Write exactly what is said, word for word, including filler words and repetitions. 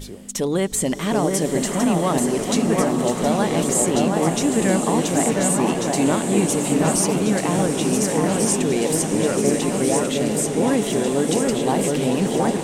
To lips and adults over twenty-one with Juvederm Volbella X C or Juvederm Ultra X C. Do not use if you have severe allergies or a history of severe allergic reactions, or if you're allergic to lidocaine or